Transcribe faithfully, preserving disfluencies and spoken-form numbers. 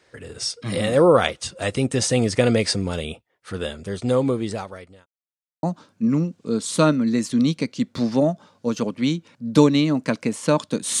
It is. Mm-hmm. And they were right. I think this thing is going to make some money for them. There's no movies out right now. Nous euh, sommes les uniques qui pouvons aujourd'hui donner en quelque sorte